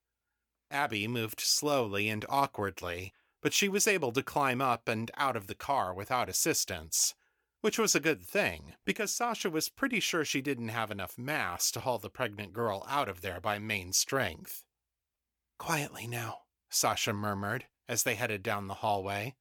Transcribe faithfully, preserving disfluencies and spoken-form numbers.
Abby moved slowly and awkwardly, but she was able to climb up and out of the car without assistance, which was a good thing, because Sasha was pretty sure she didn't have enough mass to haul the pregnant girl out of there by main strength. "Quietly now," Sasha murmured as they headed down the hallway.